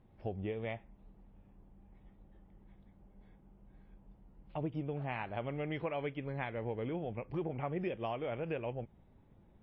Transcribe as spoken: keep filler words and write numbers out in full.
ผมเยอะไหมเอาไปกินตรงหาดครับมันมันมีคนเอาไปกินตรงหาดแบบผมไม่รู้ผมคือผมทำให้เดือดร้อนหรือเปล่าถ้าเดือดร้อนผม